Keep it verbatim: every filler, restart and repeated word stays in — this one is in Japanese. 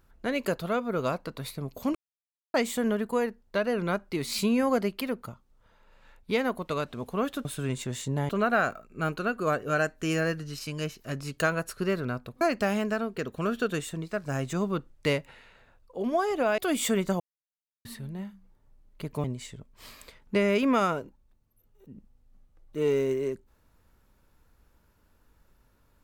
何かトラブルがあったとしても、この人が一緒に乗り越えられるなっていう信用ができるか。嫌なことがあってもこの人とするにしろしないとなら、なんとなく笑っていられる自信が時間が作れるなと。やはり大変だろうけどこの人と一緒にいたら大丈夫って思える相手と一緒にいた方がいいですよね。結婚にしろ。で今、えー